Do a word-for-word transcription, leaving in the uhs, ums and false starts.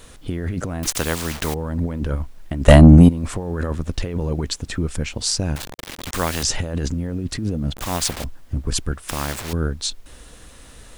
Here he glanced at every door and window, and then, leaning forward over the table at which the two officials sat, he brought his head as nearly to them as possible and whispered five words.